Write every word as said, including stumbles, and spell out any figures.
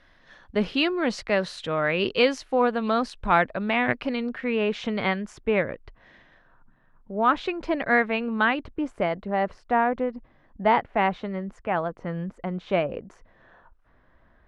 The humorous ghost story is for the most part American in creation and spirit. Washington Irving might be said to have started that fashion in skeletons and shades.